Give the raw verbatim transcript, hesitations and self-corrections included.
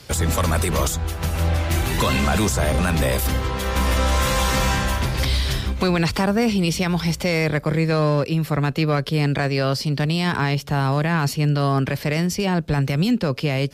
Los informativos con Marusa Hernández. Muy buenas tardes. Iniciamos este recorrido informativo aquí en Radio Sintonía a esta hora, haciendo referencia al planteamiento que ha hecho